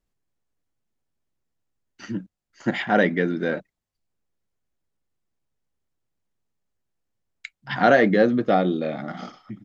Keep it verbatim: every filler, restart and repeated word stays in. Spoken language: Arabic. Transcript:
حرق الجهاز بتاعي. حرق الجهاز بتاع ال